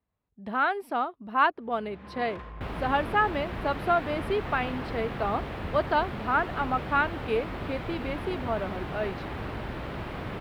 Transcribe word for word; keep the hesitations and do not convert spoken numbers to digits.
धानसँ भात बनैत छै। सहरसामे सबसँ बेसी पानि छै तँ ओतय धान आ मखान के खेती बेसी भऽ रहल अछि।